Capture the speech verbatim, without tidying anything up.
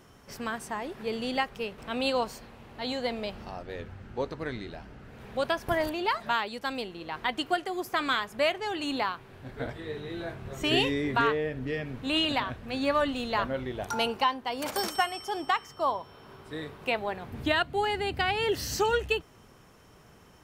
¿Es más hay? ¿Y el lila qué? Amigos, ayúdenme. A ver, voto por el lila. ¿Votas por el lila? Va, yo también lila. ¿A ti cuál te gusta más, verde o lila? Lila. ¿Sí? Sí, va. Bien, bien. Lila, me llevo el lila. No, el lila. Me encanta. ¿Y estos están hechos en Taxco? Sí. Qué bueno. Ya puede caer el sol que...